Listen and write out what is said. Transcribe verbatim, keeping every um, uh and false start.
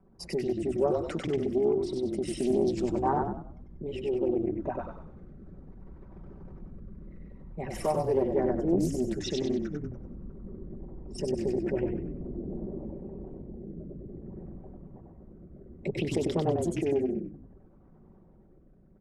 Parce que j'ai dû voir tous les mots qui m'étaient filés ce jour-là, mais je ne les voyais nulle part. Et à force de la regarder, ça ne touchait même plus. Ça ne faisait plus rien. Et puis quelqu'un m'a dit que